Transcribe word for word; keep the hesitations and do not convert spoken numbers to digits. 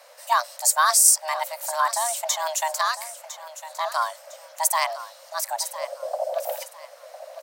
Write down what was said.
Ja, das war's im Endeffekt von heute. Ich wünsche dir noch einen schönen Tag. Dein Paul. Bis dahin. Mach's gut.